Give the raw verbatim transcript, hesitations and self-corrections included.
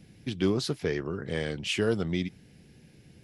do us a favor and share the media